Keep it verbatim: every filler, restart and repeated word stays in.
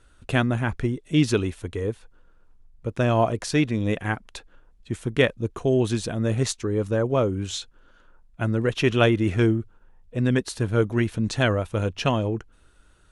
can the happy easily forgive, but they are exceedingly apt to forget the causes and the history of their woes, and the wretched lady who, in the midst of her grief and terror for her child,